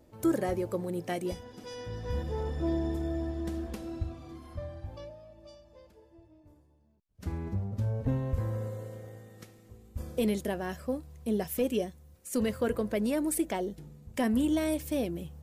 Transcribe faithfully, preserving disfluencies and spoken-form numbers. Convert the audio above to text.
tu radio comunitaria. En el trabajo, en la feria, su mejor compañía musical, Camila F M.